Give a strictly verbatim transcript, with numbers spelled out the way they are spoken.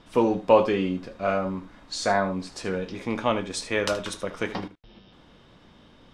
full-bodied um, sound to it. You can kind of just hear that just by clicking.